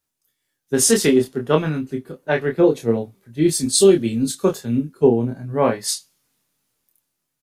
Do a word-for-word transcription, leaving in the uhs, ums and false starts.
The city is predominantly agricultural, producing soybeans, cotton, corn, and rice.